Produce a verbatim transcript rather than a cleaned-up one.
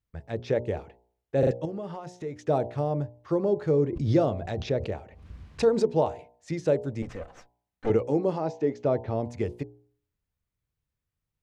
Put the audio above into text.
at checkout. That's omaha steaks dot com, promo code YUM at checkout. Terms apply. See site for details. Go to omaha steaks dot com to get